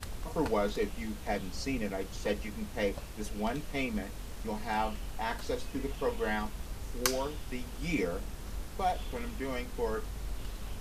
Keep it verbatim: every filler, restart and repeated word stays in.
offer was, if you hadn't seen it, I said you can pay this one payment. You'll have access to the program for the year. But what I'm doing for